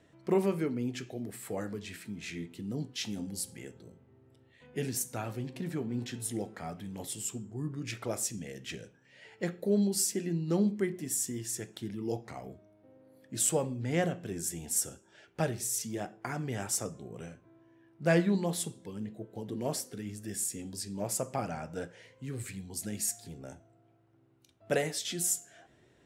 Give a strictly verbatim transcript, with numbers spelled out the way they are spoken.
provavelmente como forma de fingir que não tínhamos medo. Ele estava incrivelmente deslocado em nosso subúrbio de classe média. É como se ele não pertencesse àquele local. E sua mera presença parecia ameaçadora. Daí o nosso pânico quando nós três descemos em nossa parada e o vimos na esquina, prestes